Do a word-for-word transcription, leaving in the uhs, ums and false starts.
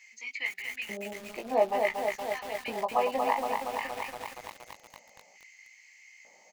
di chuyển với mình thì những cái người mà mình mà quay lưng lại